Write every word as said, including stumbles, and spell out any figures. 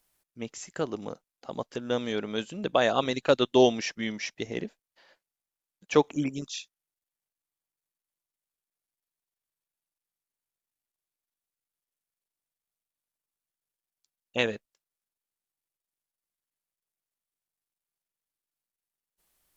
Meksikalı mı? Tam hatırlamıyorum özünde. De bayağı Amerika'da doğmuş büyümüş bir herif. Çok ilginç. Evet.